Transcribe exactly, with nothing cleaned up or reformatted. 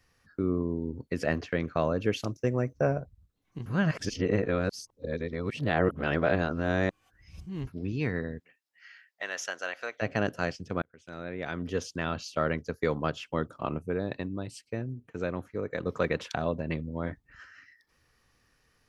who is entering college or something like that. What shit was that? Weird in a sense, and I feel like that kind of ties into my personality. I'm just now starting to feel much more confident in my skin because I don't feel like I look like a child anymore.